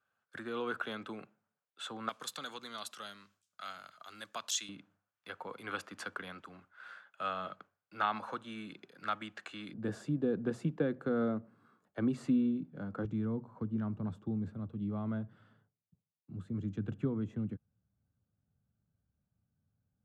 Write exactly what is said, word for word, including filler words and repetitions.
retailových klientů jsou naprosto nevhodným nástrojem a nepatří jako investice klientům. Nám chodí nabídky desítek, desítek emisí každý rok, chodí nám to na stůl, my se na to díváme. Musím říct, že drtivou většinu těch